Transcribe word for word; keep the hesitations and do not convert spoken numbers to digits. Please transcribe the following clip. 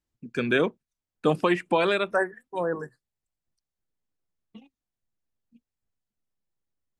entendeu? Então foi spoiler atrás de spoiler.